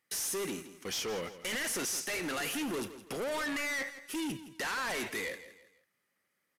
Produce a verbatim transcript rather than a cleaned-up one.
city. For sure. And that's a statement. Like, he was born there, he died there.